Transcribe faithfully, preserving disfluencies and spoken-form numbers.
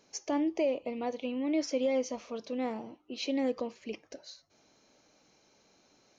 No obstante, el matrimonio sería desafortunado y lleno de conflictos.